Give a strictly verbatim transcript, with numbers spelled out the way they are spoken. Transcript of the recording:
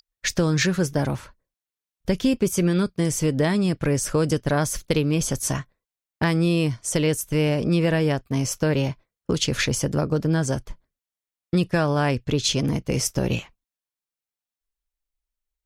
что он жив и здоров. Такие пятиминутные свидания происходят раз в три месяца. Они — следствие невероятной истории, случившейся два года назад. Николай — причина этой истории.